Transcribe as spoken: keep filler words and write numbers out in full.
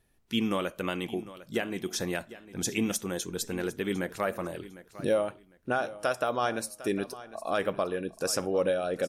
pinnoille tämän niin kuin jännityksen ja tämmöisen innostuneisuudesta näille Devil May Cry-faneille. Joo. No, tästä mainostettiin nyt aika paljon nyt tässä vuoden aikana.